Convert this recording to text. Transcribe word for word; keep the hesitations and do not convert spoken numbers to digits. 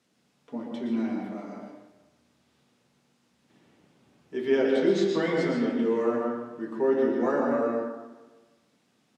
point two nine five. If you have two springs on your door, record your wire mark